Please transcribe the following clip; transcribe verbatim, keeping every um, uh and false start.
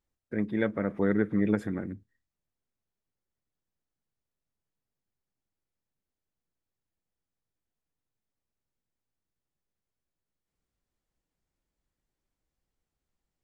tranquila para poder definir la semana.